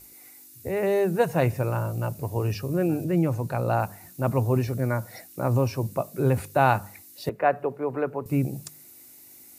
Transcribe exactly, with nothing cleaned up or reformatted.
Ε, δεν θα ήθελα να προχωρήσω. Δεν, δεν νιώθω καλά να προχωρήσω και να, να δώσω λεφτά σε κάτι το οποίο βλέπω ότι